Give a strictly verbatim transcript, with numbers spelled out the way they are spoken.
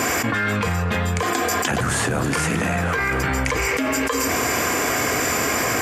la douceur de ses lèvres.